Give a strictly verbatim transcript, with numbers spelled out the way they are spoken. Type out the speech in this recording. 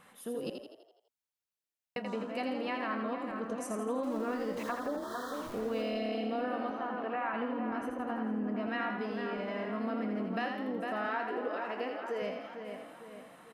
بيتكلم يعني عن مواقف بتحصل لهم وبيقعدوا يضحكوا. ومرة مثلا طلع عليهم مثلا جماعة اللي هم من البدو، فقعدوا يقولوا حاجات